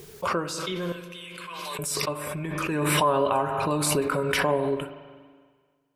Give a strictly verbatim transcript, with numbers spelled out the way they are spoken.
occurs even if the equivalents of nucleophile are closely controlled.